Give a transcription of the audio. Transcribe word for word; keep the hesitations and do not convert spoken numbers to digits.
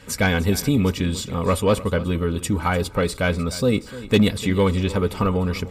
this guy on his team, which is uh, Russell Westbrook, I believe, are the two highest priced guys on the slate, then yes, you're going to just have a ton of ownership